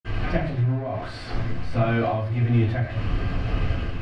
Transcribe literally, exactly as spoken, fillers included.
Attack of rocks. So I've given you attack